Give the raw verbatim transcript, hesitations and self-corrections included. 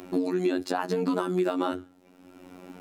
울면 짜증도 납니다만